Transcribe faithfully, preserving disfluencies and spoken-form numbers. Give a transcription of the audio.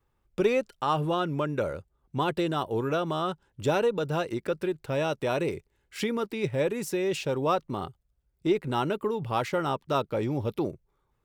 પ્રેત આહ્વાન મંડળ, માટેના ઓરડામાં, જ્યારે બધા એકત્રિત થયા ત્યારે, શ્રીમતી હેરીસે શરૂઆતમાં, એક નાનકડું ભાષણ આપતા કહ્યું હતું,